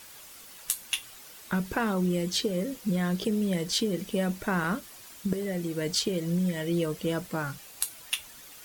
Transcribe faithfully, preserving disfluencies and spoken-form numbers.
Apar wi achiel nyaka mia achiel gi apar bedo alifu achiel mia ariyo gi apar.